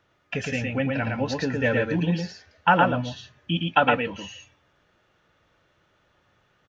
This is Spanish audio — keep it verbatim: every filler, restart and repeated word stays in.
que se encuentran bosques de abedules, álamos y abetos.